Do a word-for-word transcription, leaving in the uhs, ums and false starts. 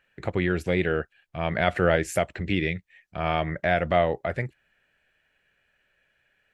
a couple years later, um, after I stopped competing, um, at about, I think